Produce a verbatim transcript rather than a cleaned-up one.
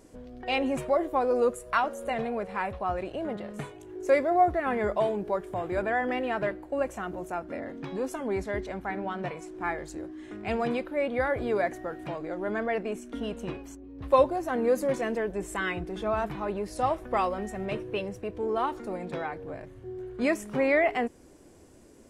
And his portfolio looks outstanding with high quality images. So if you're working on your own portfolio, there are many other cool examples out there. Do some research and find one that inspires you. And when you create your U X portfolio, remember these key tips. Focus on user-centered design to show off how you solve problems and make things people love to interact with. Use clear and